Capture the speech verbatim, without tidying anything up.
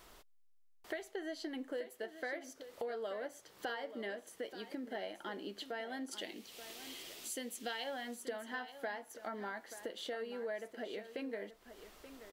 First position includes the first or lowest five notes that you can play on each violin string. Since violins don't have frets or marks that show you where to put your fingers,